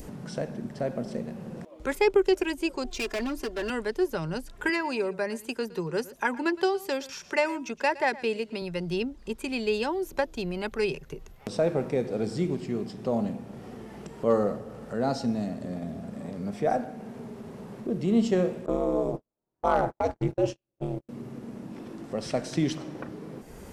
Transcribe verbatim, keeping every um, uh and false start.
Kësaj parcele. Për sa i përket rrezikut që i kanoset banorëve të zonës, kreu i urbanistikës Durrës argumenton se është shprehur gjykata e apelit me një vendim i cili lejon zbatimin e projektit. Për sa i përket rrezikut që ju citoni për rastin e, e me fjalë, ju dini që para pak ditësh përsaktësisht